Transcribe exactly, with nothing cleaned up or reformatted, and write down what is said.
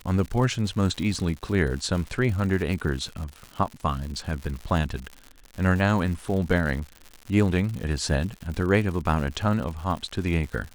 On the portions most easily cleared, some three hundred acres of hop vines have been planted, and are now in full bearing, yielding, it is said, at the rate of about a ton of hops to the acre.